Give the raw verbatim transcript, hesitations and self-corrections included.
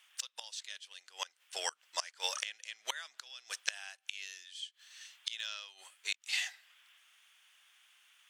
football scheduling going forward, Michael. And and where I'm going with that is, you know, it,